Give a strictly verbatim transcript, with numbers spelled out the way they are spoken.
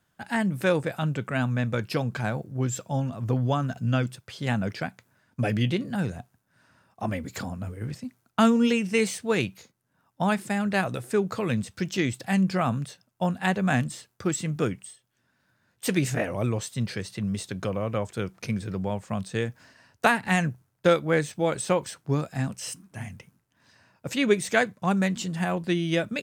And Velvet Underground member John Cale was on the One Note piano track. Maybe you didn't know that. I mean, we can't know everything. Only this week, I found out that Phil Collins produced and drummed on Adam Ant's Puss in Boots. To be fair, I lost interest in Mister Goddard after Kings of the Wild Frontier. That and Dirk Wears White Socks were outstanding. A few weeks ago, I mentioned how the uh,